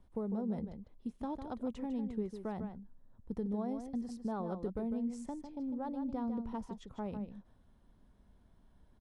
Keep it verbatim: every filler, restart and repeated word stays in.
For a moment he thought of returning to his friend, but the noise and the smell of the burning sent him running down the passage crying,